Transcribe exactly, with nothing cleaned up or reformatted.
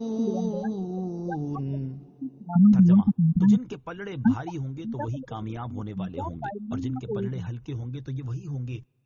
तर्जमा, तो जिनके पलड़े भारी होंगे तो वही कामयाब होने वाले होंगे और जिनके पलड़े हल्के होंगे तो ये वही होंगे